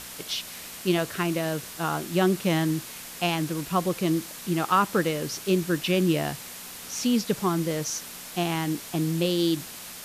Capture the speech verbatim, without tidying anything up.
you know, kind of uh, Youngkin and the Republican, you know, operatives in Virginia seized upon this and and made